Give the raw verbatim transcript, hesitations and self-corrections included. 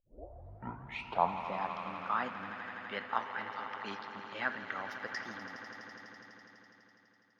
Im Stammwerk in Weiden wird auch eine Fabrik in Erbendorf betrieben.